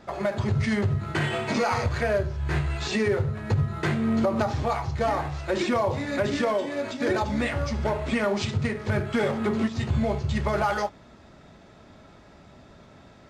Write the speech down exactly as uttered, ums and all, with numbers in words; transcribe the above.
Maître Q, Clark treize, yeah. Dans ta phrase, gars, hey yo, hey yo, c'est la merde, tu vois bien au J T de vingt heures, de plus ils te montrent qu'ils veulent alors.